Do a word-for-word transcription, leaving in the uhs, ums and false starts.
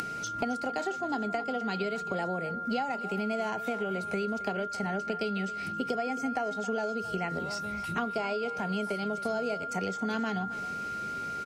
En nuestro caso es fundamental que los mayores colaboren y ahora que tienen edad de hacerlo les pedimos que abrochen a los pequeños y que vayan sentados a su lado vigilándoles, aunque a ellos también tenemos todavía que echarles una mano